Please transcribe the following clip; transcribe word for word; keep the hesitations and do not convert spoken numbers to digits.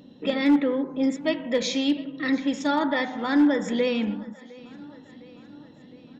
Began to inspect the sheep, and he saw that one was lame.